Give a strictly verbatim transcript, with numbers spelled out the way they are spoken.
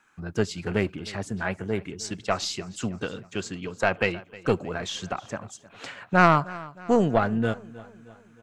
的这几个类别，现在是哪一个类别是比较显著的，就是有在被各国来施打这样子。那问完了